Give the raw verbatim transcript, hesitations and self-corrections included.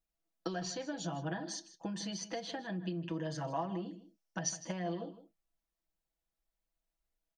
Les seves obres consisteixen en pintures a l'oli, pastel,